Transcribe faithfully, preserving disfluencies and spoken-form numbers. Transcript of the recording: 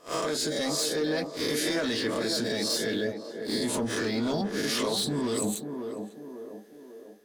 Präzedenzfälle, gefährliche Präzedenzfälle, die vom Plenum beschlossen wurden.